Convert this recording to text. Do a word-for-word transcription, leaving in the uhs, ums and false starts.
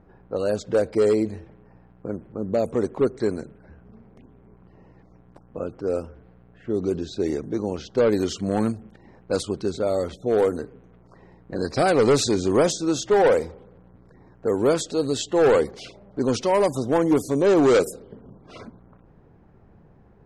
The last decade went, went by pretty quick, didn't it? But uh, sure good to see you. We're going to study this morning. That's what this hour is for, isn't it? And the title of this is The Rest of the Story. The Rest of the Story. We're going to start off with one you're familiar with.